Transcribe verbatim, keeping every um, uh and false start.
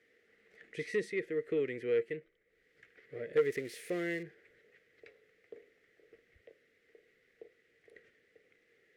Just to see if the recording's working. Right, everything's fine.